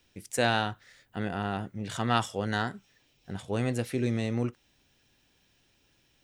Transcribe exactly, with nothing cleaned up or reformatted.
מבצע המלחמה האחרונה, אנחנו רואים את זה אפילו עם מול